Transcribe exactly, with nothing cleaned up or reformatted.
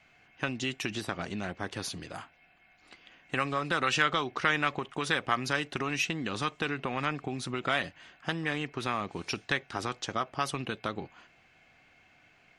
현지 주지사가 이날 밝혔습니다. 이런 가운데 러시아가 우크라이나 곳곳에 밤사이 드론 오십육 대를 동원한 공습을 가해 한 명이 부상하고 주택 다섯 채가 파손됐다고